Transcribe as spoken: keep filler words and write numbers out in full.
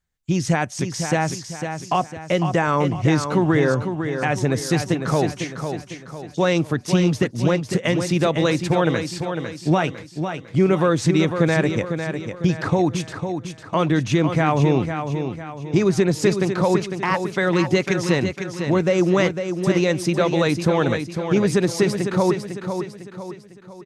He's had success, He's had success up, success, and, up down and down his career, his career as an assistant, as an assistant coach, coach, playing for teams that teams went to N C double A tournaments, tournaments like, like University, University of Connecticut. Connecticut. He coached, coached under Jim under Calhoun. Calhoun. He was an assistant, was an coach, assistant coach at Fairleigh Dickinson, Dickinson, where they went, where they went to the N C double A tournament. He was an assistant coach.